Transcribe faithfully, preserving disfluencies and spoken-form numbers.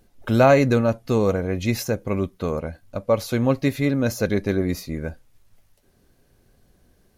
Clyde è un attore, regista e produttore, apparso in molti film e serie televisive.